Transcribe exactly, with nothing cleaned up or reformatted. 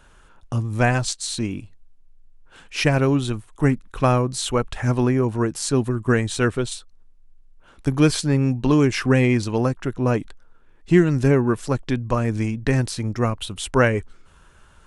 A vast sea. Shadows of great clouds swept heavily over its silver-gray surface. The glistening bluish rays of electric light, here and there reflected by the dancing drops of spray,